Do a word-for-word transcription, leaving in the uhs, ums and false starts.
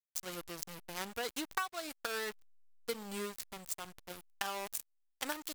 a Disney fan, but you probably heard the news from someplace else. And I'm just